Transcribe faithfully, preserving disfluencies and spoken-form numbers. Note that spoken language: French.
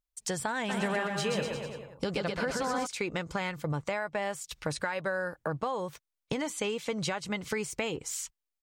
It's designed around you. You'll get a personalized treatment plan from a therapist, prescriber, or both in a safe and judgment-free space.